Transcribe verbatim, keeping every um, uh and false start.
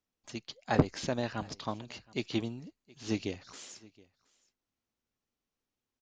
avec Summer Armstrong et Kevin Zegers.